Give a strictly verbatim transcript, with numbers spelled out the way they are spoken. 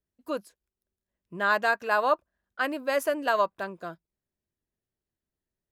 एकूच, नादाक लावप आनी वेसन लावप तांकां.